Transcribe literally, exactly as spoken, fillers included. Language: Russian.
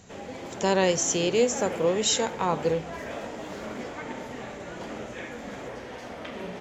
вторая серия сокровища агры